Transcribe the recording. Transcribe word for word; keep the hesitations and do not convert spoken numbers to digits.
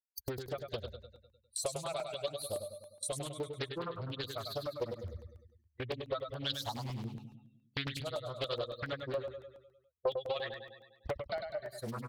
ସମ ରାଜବଂଶ ସମଗ୍ର ତ୍ରିକୋଣ ଭୂମିରେ ଶାସନ କରୁଥିଲେ ଏବଂ ପ୍ରଥମେ ସାମି ତିନିଥର ହ୍ରଦର ଦକ୍ଷିଣ କୂଳ ଓ ପରେ ଫଟାକାରେ ସେମାନେ